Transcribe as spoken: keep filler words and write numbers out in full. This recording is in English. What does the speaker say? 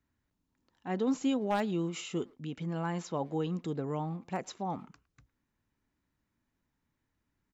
I don't see why you should be penalised for going to the wrong platform.